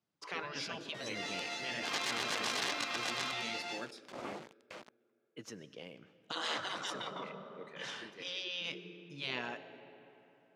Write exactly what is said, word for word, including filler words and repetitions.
It's kind of just like he was in the game. E A Sports? It's in the game. It's in the game. Okay. He, yeah.